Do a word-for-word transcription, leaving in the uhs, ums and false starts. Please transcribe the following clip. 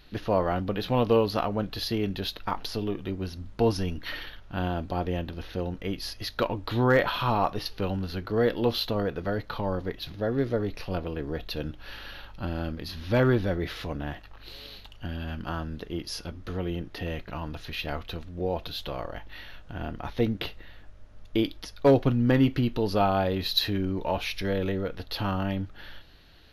beforehand, but it's one of those that I went to see and just absolutely was buzzing uh, by the end of the film. It's it's got a great heart, this film. There's a great love story at the very core of it. It's very very cleverly written. Um, it's very very funny, um, and it's a brilliant take on the fish out of water story. Um, I think it opened many people's eyes to Australia at the time.